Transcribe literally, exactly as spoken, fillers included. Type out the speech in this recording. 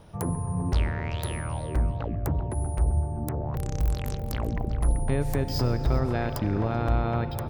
If it's a car that you like,